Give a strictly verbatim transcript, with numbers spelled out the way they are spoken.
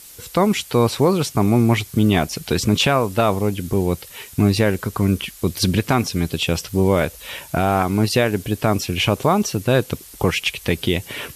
в том, что с возрастом он может меняться. То есть сначала, да, вроде бы вот мы взяли какого-нибудь... Вот с британцами это часто бывает. Мы взяли британца или шотландца, да, это кошечки такие.